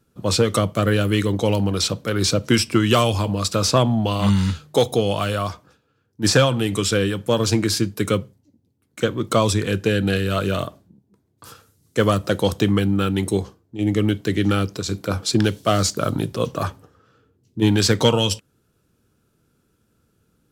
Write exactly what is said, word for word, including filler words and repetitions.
vaan se, joka pärjää viikon kolmannessa pelissä, pystyy jauhamaan sitä samaa mm. koko ajan. Niin se on niin kuin se, ja varsinkin sitten kun kausi etenee ja, ja kevättä kohti mennään, niin kuin, niin kuin nytkin näyttäisi, että sinne päästään, niin, tota, niin se korostuu.